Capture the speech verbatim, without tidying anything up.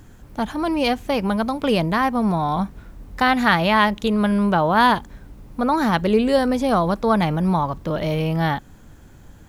แต่ถ้ามันมีเอฟเฟกต์มันก็ต้องเปลี่ยนได้ป่ะหมอการหายากินมันแบบว่ามันต้องหาไปเรื่อยๆไม่ใช่หรอว่าตัวไหนมันเหมาะกับตัวเองอะ